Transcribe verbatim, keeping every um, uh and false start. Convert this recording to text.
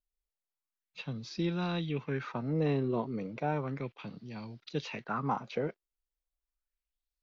陳師奶要去粉嶺樂明街搵個朋友一齊打麻雀